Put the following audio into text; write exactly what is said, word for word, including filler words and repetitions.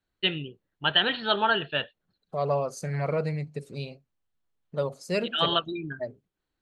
تمني ما تعملش زي المره اللي فاتت. خلاص المرة دي متفقين، لو خسرت يلا بينا.